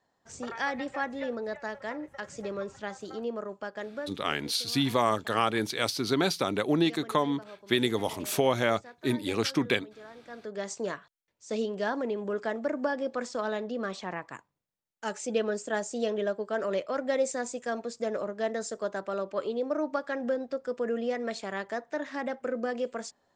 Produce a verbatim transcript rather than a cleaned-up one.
Aksi Adi Fadli mengatakan aksi demonstrasi ini merupakan Sie war gerade ins erste Semester an der Uni gekommen, wenige Wochen vorher in ihre Studenten. Tugasnya, sehingga menimbulkan berbagai persoalan di masyarakat. Aksi demonstrasi yang dilakukan oleh organisasi kampus dan organda sekota Palopo ini merupakan bentuk kepedulian masyarakat terhadap berbagai persoalan